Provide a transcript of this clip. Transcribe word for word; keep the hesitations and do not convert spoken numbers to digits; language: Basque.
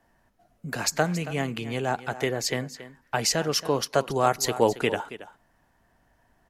Gaztandegian ginela atera zen Aizarozko ostatua hartzeko aukera.